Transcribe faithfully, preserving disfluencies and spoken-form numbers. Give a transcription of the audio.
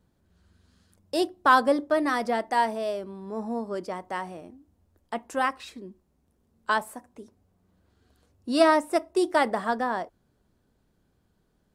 एक पागलपन आ जाता है, मोह हो जाता है, अट्रैक्शन, आसक्ति। ये आसक्ति का धागा